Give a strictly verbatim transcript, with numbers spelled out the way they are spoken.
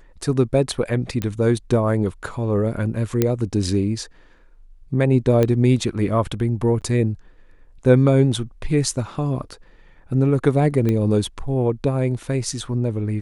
till the beds were emptied of those dying of cholera and every other disease. Many died immediately after being brought in. Their moans would pierce the heart, and the look of agony on those poor dying faces will never leave